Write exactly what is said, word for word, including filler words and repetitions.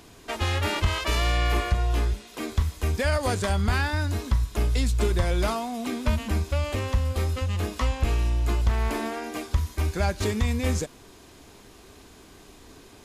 There was a man, he stood alone, clutching in his